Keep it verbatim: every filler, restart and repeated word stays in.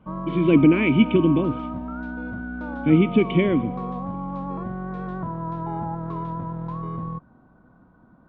He's like, Benaiah, he killed them both. And he took care of them.